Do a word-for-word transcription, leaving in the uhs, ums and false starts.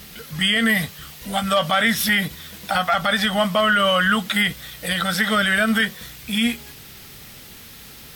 viene cuando aparece a, aparece Juan Pablo Luque en el Consejo Deliberante y